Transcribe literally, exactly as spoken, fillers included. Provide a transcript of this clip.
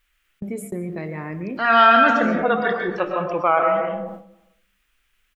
Tantissimi italiani. Ah, noi siamo un po' dappertutto a quanto pare.